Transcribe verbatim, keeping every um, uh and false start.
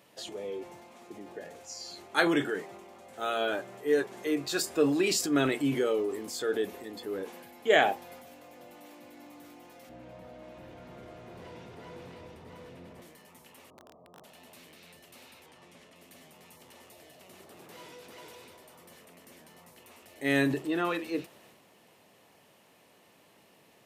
best way to do credits. I would agree. Uh, it it just the least amount of ego inserted into it. Yeah. And you know it. it